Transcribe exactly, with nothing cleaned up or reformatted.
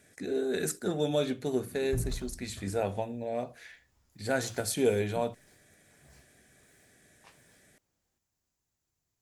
que, est-ce que vraiment je peux refaire ces choses que je faisais avant là? Genre, je t'assure, euh, genre,